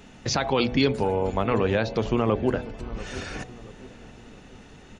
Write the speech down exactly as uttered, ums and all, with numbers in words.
Saco el tiempo, Manolo, ya esto es una locura.